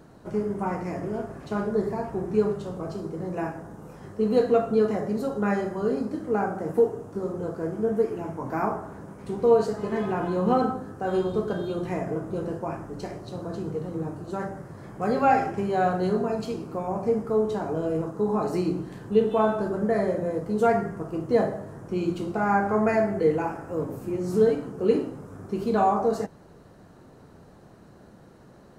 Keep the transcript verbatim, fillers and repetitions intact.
Thêm vài thẻ nữa cho những người khác cùng tiêu trong quá trình tiến hành làm. Thì việc lập nhiều thẻ tín dụng này với hình thức làm thẻ phụ thường được những đơn vị làm quảng cáo. Chúng tôi sẽ tiến hành làm nhiều hơn, tại vì chúng tôi cần nhiều thẻ, lập nhiều tài khoản để chạy trong quá trình tiến hành làm kinh doanh. Và như vậy thì nếu mà anh chị có thêm câu trả lời hoặc câu hỏi gì liên quan tới vấn đề về kinh doanh và kiếm tiền thì chúng ta comment để lại ở phía dưới clip. Thì khi đó tôi sẽ